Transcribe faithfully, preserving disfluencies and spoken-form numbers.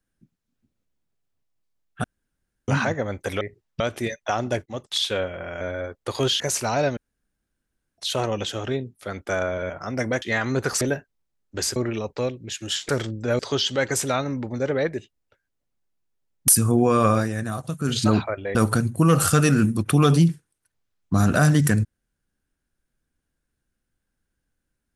ولا حاجه، ما انت دلوقتي دلوقتي انت عندك ماتش آه، تخش كاس العالم شهر ولا شهرين، فانت عندك بقى يا عم تغسلها، بس دوري الابطال مش مش تقدر تخش بقى كاس العالم بمدرب عدل. بس هو يعني اعتقد مش لو صح ولا ايه؟ لو كان كولر خد البطولة دي مع الاهلي كان